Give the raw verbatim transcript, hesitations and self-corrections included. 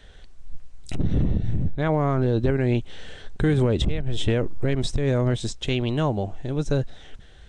Now on the W W E Cruiserweight Championship, Rey Mysterio versus Jamie Noble. It was a